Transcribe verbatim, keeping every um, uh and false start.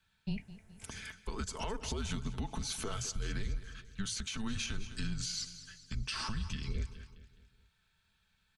Well, it's our pleasure. The book was fascinating. Your situation is intriguing.